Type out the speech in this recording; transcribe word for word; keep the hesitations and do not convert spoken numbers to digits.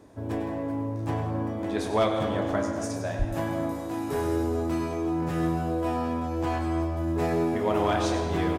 We just welcome your presence today. We want to worship you.